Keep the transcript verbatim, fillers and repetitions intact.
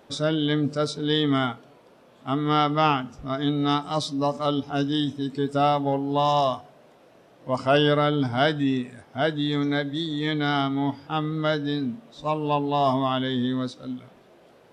وسلم تسليما. أما بعد، فإن أصدق الحديث كتاب الله، وخير الهدي هدي نبينا محمد صلى الله عليه وسلم،